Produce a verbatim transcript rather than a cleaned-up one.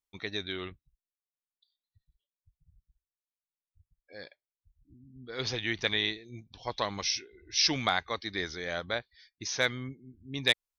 egyedül összegyűjteni hatalmas summákat idézőjelbe, hiszen minden